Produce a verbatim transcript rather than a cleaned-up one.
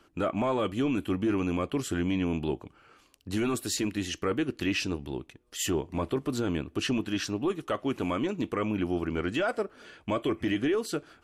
Да, малообъемный турбированный мотор с алюминиевым блоком. девяносто семь тысяч пробега, трещина в блоке. Все, мотор под замену. Почему трещина в блоке? В какой-то момент не промыли вовремя радиатор, мотор перегрелся,